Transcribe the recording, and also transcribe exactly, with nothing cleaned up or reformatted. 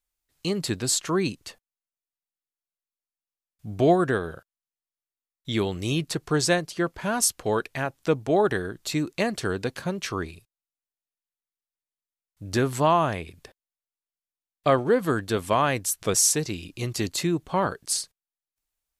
into the street. Border. You'll need to present your passport at the border to enter the country. Divide. A river divides the city into two parts.